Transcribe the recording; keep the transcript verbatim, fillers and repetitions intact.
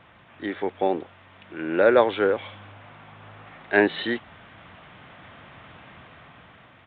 il faut prendre la largeur ainsi